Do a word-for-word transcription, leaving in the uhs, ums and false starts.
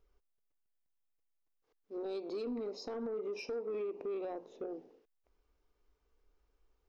найди мне самую дешевую эпиляцию